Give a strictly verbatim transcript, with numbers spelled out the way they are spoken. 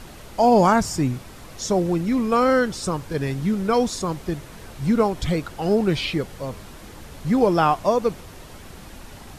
Oh, I see. So when you learn something and you know something, you don't take ownership of it. You allow other